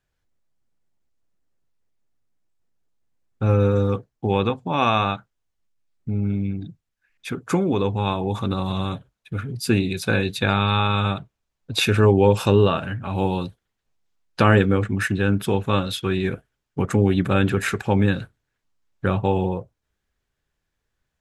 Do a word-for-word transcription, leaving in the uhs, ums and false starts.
呃，我的话，嗯，就中午的话，我可能就是自己在家。其实我很懒，然后当然也没有什么时间做饭，所以我中午一般就吃泡面。然后